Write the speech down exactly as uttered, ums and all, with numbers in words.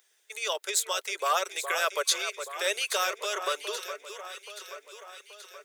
ની ઓફિસમાંથી બહાર નીકળ્યા પછી તેની કાર પર બંદૂક